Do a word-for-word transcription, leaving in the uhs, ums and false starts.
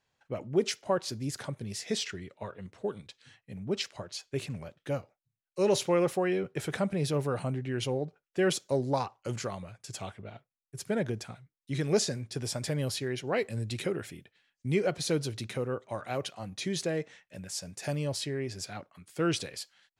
about which parts of these companies' history are important and which parts they can let go. A little spoiler for you, if a company is over one hundred years old, there's a lot of drama to talk about. It's been a good time. You can listen to the Centennial series right in the Decoder feed. New episodes of Decoder are out on Tuesday, and the Centennial series is out on Thursdays.